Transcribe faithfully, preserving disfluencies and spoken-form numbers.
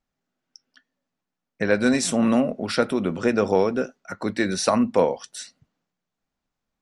Elle a donné son nom au château de Brederode à côté de Zandpoort.